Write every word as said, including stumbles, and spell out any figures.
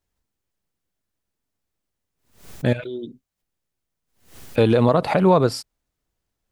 ال- الامارات حلوه بس